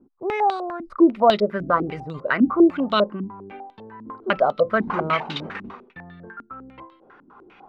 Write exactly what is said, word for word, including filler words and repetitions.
Scoop wollte für seinen Besuch einen Kuchen backen, hat aber verschlafen.